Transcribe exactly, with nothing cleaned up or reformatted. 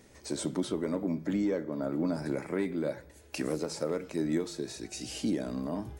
Se supuso que no cumplía con algunas de las reglas que vaya a saber qué dioses exigían, ¿no?